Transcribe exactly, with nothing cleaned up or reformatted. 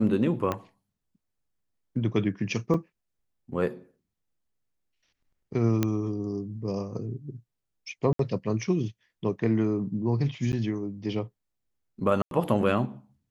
Me donner ou pas? De quoi? De culture pop? Ouais. Euh, bah, je sais pas, moi, t'as plein de choses. Dans quel, euh, dans quel sujet, Dio, déjà? Bah n'importe en vrai, hein.